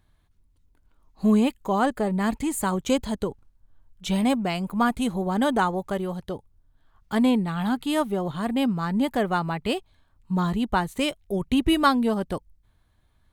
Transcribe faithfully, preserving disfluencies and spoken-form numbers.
હું એક કોલ કરનારથી સાવચેત હતો જેણે બેંકમાંથી હોવાનો દાવો કર્યો હતો અને નાણાકીય વ્યવહારને માન્ય કરવા માટે મારી પાસે ઓ ટી પી માંગ્યો હતો.